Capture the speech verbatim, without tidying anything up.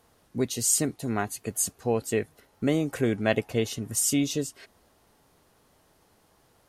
which is symptomatic and supportive, may include medication for seizures